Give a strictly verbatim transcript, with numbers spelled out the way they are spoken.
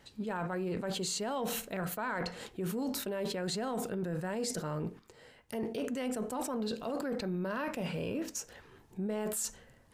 ja, waar je, wat je zelf ervaart. Je voelt vanuit jouzelf een bewijsdrang. En ik denk dat dat dan dus ook weer te maken heeft met